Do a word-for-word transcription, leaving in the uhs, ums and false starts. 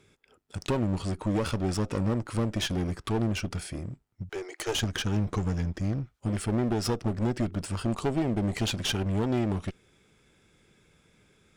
אטומים הוחזקו יחד בעזרת ענן קוונטי של אלקטרונים משותפים, במקרה של קשרים קוולנטיים, או לפעמים בעזרת מגנטיות בטווחים קרובים, במקרה של קשרים איוניים או